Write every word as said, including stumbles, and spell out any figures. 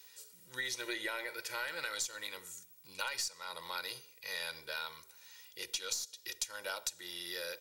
reasonably young at the time, and I was earning a nice amount of money, and um, it just, it turned out to be uh,